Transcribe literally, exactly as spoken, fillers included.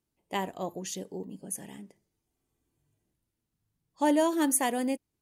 در آغوش او می‌گذارند. حالا همسران